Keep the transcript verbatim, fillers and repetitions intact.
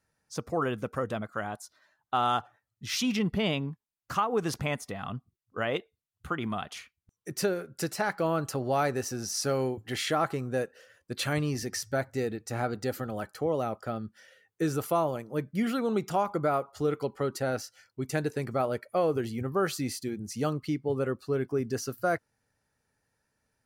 supported the pro-Democrats. Uh, Xi Jinping caught with his pants down, right? Pretty much. To to tack on to why this is so just shocking that the Chinese expected to have a different electoral outcome is the following. Like, usually when we talk about political protests, we tend to think about like, oh, there's university students, young people that are politically disaffected.